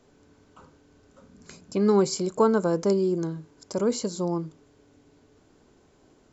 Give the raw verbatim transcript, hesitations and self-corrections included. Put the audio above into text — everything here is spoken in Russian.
кино силиконовая долина второй сезон